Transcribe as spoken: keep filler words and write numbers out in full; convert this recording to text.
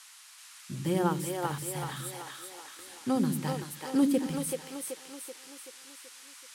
Byla stasera. No nazdar, no tě pys.